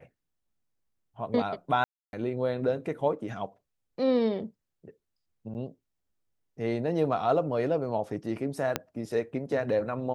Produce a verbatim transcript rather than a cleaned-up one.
hoặc là bài liên quan đến cái khối chị học. Ừ. Ừ. Thì nếu như mà ở lớp mười, lớp mười một thì chị kiểm tra chị sẽ kiểm tra đều năm môn